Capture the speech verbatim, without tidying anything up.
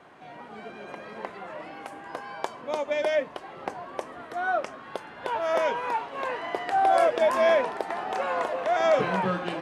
Come on, baby. Go. Go. Go, baby. Go.